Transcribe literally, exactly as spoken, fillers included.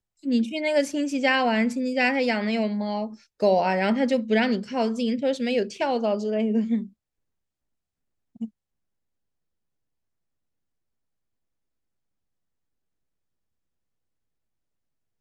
你去那个亲戚家玩，亲戚家他养的有猫狗啊，然后他就不让你靠近，他说什么有跳蚤之类的。